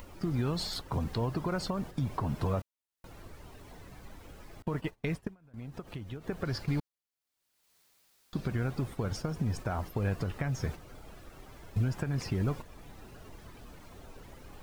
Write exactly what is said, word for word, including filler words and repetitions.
tu Dios con todo tu corazón y con toda tu... Porque este mandamiento que yo te prescribo no es superior a tus fuerzas ni está fuera de tu alcance. No está en el cielo.